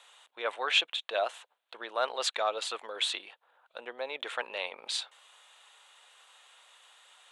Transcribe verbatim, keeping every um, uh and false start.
We have worshipped Death, the relentless goddess of mercy, under many different names.